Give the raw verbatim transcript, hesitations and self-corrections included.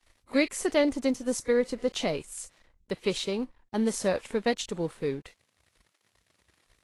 Griggs had entered into the spirit of the chase, the fishing, and the search for vegetable food.